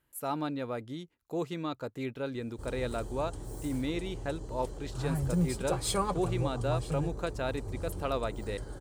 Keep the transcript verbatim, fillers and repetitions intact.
ಸಾಮಾನ್ಯವಾಗಿ ಕೋಹಿಮಾ ಕಥೀಡ್ರಲ್ ಎಂದು ಕರೆಯಲಾಗುವ the Mary help of Christians cathedral, ಕೋಹಿಮಾದ ಪ್ರಮುಖ ಚಾರಿತ್ರಿಕ ಸ್ಥಳವಾಗಿದೆ.